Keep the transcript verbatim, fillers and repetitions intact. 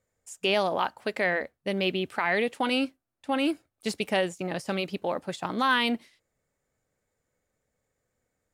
scale a lot quicker than maybe prior to twenty twenty, just because, you know, so many people were pushed online.